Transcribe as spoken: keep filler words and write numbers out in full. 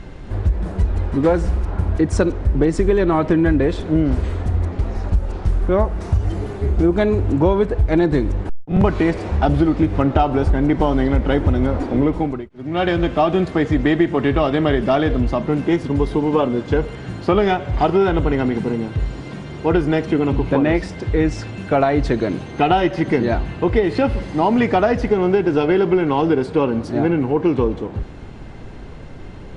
because it's a basically a North Indian dish. Mm. So you can go with anything. But taste absolutely fantabulous. Kandipa vandinga try pannunga ungalukkum pidikum. Munadi vand Cajun spicy baby potato adhe mari dal edum saaptom taste romba super ah irundhuchu. Solunga adutha enna panni kaamikka poringa? What is next you're going to cook? The for next us? is kadai chicken. Kadai chicken. Yeah. Okay, chef. Normally kadai chicken vand it is available in all the restaurants, yeah. even in hotels also.